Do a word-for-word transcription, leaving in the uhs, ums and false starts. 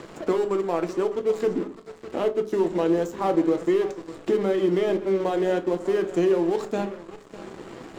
هم ما عرفش لو كنت خدمة هاك تشوف معناها صحابي توفيت كما إيمان معناها توفيت هي وأختها